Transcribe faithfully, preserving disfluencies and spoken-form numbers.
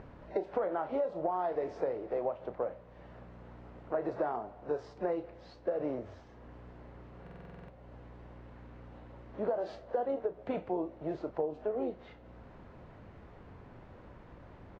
is pray. Now here's why they say they watch to pray. Write this down. The snake studies. You got to study the people you're supposed to reach.